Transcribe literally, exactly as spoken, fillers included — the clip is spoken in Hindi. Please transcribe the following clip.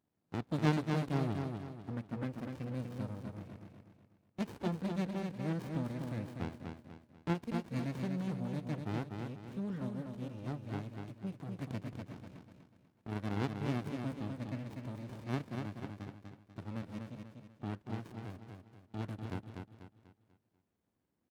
Itu kan teman-teman sini It's completely real story friendship. आखिर रिलेशन में होने के बाद क्यों लोगों की लव लाइफ इतनी कॉम्प्लिकेटेड है? अगर आप भी ऐसी कोई कॉम्प्लिकेटेड स्टोरी शेयर करना चाहते हैं तो हमें